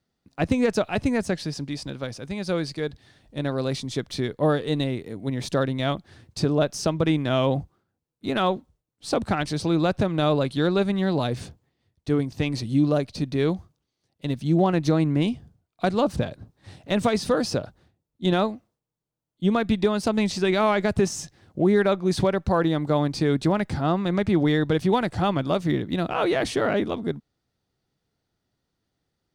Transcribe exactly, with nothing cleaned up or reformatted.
I think that's a, I think that's actually some decent advice. I think it's always good in a relationship to, or in a when you're starting out, to let somebody know, you know, subconsciously let them know, like, you're living your life, doing things that you like to do, and if you want to join me, I'd love that. And vice versa. You know, you might be doing something, and she's like, oh, I got this weird, ugly sweater party I'm going to. Do you want to come? It might be weird, but if you want to come, I'd love for you to, you know, oh yeah, sure, I love good.